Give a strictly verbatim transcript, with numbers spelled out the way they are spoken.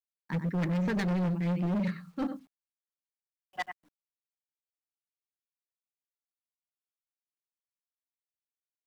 Así que bueno, eso también está incluido.